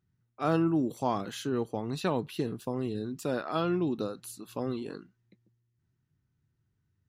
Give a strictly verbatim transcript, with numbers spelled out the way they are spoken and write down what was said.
安陆话是黄孝片方言在安陆的子方言。